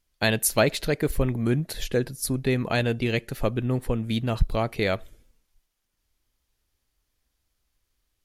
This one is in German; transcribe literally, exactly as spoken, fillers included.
Eine Zweigstrecke von Gmünd stellte zudem eine direkte Verbindung von Wien nach Prag her.